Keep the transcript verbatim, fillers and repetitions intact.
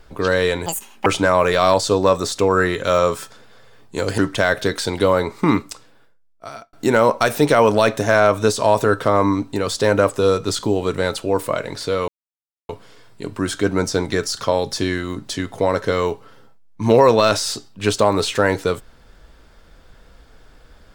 Gray and his personality. I also love the story of, you know, group tactics and going, hmm, uh, you know, I think I would like to have this author come, you know, stand up the, the School of Advanced Warfighting. So, you know, Bruce Goodmanson gets called to, to Quantico more or less just on the strength of